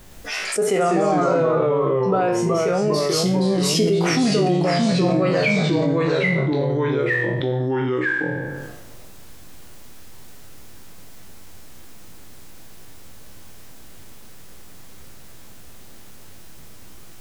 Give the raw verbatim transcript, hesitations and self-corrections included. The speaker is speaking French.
Ça, c'est vraiment, euh, bah, c'est, bah, c'est vraiment ce qui, qui, qui était cool dans, dans, dans le voyage. Dans le voyage, dans le voyage, dans le voyage, quoi.